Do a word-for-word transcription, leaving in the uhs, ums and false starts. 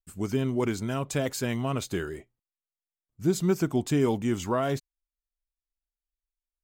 within what is now Taksang Monastery. This mythical tale gives rise